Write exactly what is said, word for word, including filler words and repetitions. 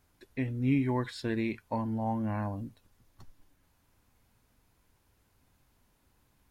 in New York City on Long Island.